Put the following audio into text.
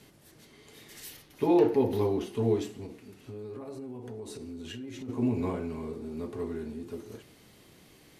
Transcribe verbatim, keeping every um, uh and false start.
то по благоустройству, разные вопросы жилищно-коммунального направления и так далее.